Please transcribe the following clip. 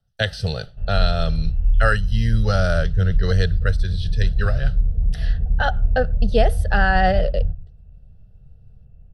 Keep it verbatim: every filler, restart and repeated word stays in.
Excellent. Um, are you uh, going to go ahead and prestidigitate Uriah? Uh, uh, yes. Uh,